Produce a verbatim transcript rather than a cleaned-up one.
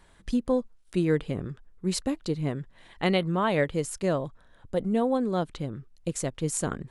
People feared him, respected him, and admired his skill, but no one loved him except his son.